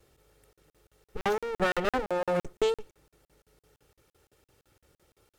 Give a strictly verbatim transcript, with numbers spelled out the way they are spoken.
Mangalamurthy